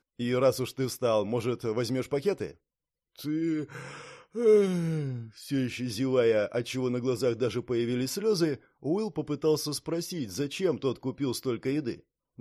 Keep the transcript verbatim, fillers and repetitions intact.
«И раз уж ты встал, может, возьмешь пакеты?» «Ты...» Все еще зевая, отчего на глазах даже появились слезы, Уилл попытался спросить, зачем тот купил столько еды.